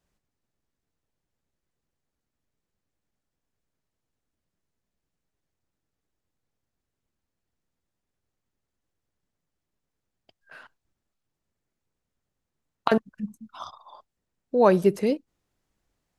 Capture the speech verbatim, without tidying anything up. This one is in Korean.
아니, 우와, 이게 돼?